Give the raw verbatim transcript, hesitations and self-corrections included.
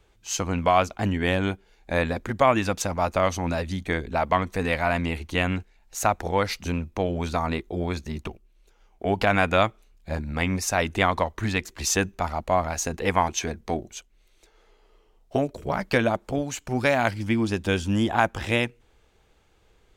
sur une base annuelle. Euh, la plupart des observateurs sont d'avis que la Banque fédérale américaine s'approche d'une pause dans les hausses des taux. Au Canada, euh, même ça a été encore plus explicite par rapport à cette éventuelle pause. On croit que la pause pourrait arriver aux États-Unis après